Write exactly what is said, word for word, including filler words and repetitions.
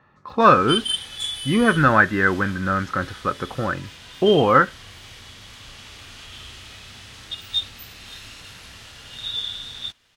Closed, you have no idea when the gnome's going to flip the coin. Or,